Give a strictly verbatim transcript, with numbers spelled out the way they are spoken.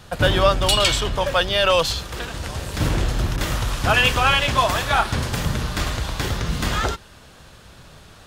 Está ayudando a uno de sus compañeros. Dale, Nico, dale, Nico, venga.